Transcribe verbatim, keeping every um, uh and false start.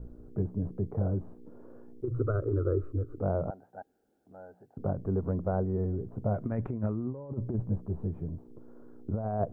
business, because it's about innovation, it's about understanding customers, it's about delivering value, it's about making a lot of business decisions that